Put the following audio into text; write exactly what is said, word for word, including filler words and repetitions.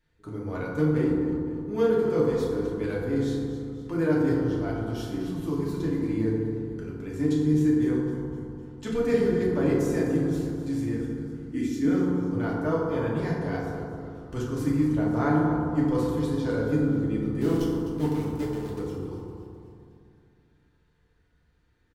Comemora também um ano que talvez pela primeira vez poderá ver nos lábios dos filhos um sorriso de alegria pelo presente que recebeu, de poder reunir parentes e amigos e dizer: este ano o Natal é na minha casa, pois consegui trabalho e posso festejar a vida do menino Deus com quem o tempo todo ajudou.